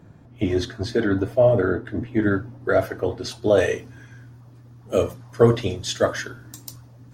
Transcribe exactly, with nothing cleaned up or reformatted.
He is considered the father of computer graphical display of protein structure.